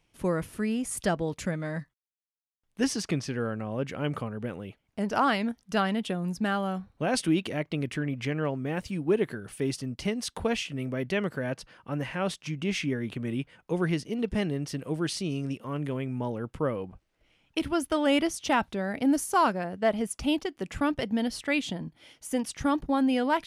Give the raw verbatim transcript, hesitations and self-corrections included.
for a free stubble trimmer. This is Consider Our Knowledge. I'm Connor Bentley. And I'm Dinah Jones-Mallow. Last week, Acting Attorney General Matthew Whitaker faced intense questioning by Democrats on the House Judiciary Committee over his independence in overseeing the ongoing Mueller probe. It was the latest chapter in the saga that has tainted the Trump administration since Trump won the election